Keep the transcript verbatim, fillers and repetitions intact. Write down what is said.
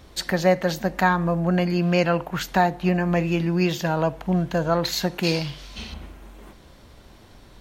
Les casetes de camp amb una llimera al costat i una Maria Lluïsa a la punta del sequer.